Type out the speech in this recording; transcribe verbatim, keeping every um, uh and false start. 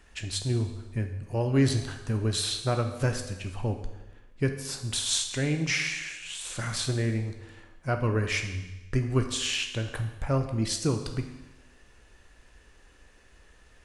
Chance knew in all reason there was not a vestige of hope, yet some strange, fascinating aberration bewitched and compelled me still to be